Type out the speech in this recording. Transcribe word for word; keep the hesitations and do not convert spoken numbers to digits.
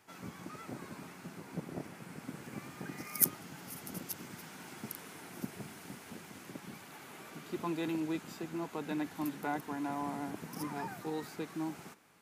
Keep on getting weak signal, but then it comes back. Right now uh, we have full signal.